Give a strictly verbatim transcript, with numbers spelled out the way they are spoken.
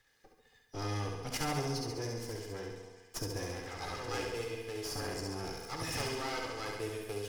Um, I tried to listen to Babyface Ray today. I don't like Babyface Ray. I'm gonna tell you why I don't like Babyface